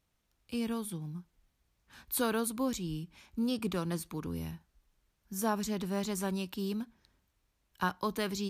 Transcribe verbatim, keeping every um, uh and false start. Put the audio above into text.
I rozum. Co rozboří, nikdo nezbuduje. Zavře dveře za někým a otevří